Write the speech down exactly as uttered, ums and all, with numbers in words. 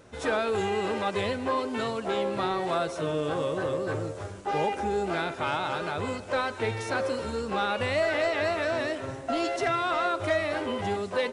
馬でも乗り回す僕が鼻歌テキサス生まれ二丁拳銃で